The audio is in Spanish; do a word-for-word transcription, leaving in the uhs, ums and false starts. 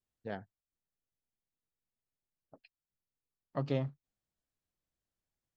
Ya. Ok.